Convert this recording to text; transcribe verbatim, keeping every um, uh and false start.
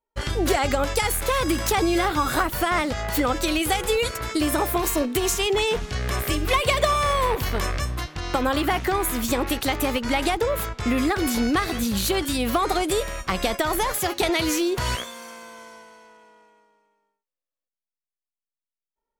Gag en cascade et canular en rafale. Flanquez les adultes, les enfants sont déchaînés. C'est Blagadonf! Pendant les vacances, viens t'éclater avec Blagadonf le lundi, mardi, jeudi et vendredi à quatorze heures sur Canal J.